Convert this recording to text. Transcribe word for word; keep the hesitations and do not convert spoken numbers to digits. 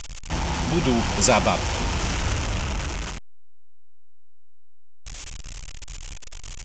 budú zabawki.